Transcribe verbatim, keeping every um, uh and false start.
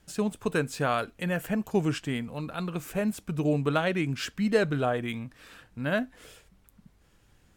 Potenzial in der Fankurve stehen und andere Fans bedrohen, beleidigen, Spieler beleidigen, ne?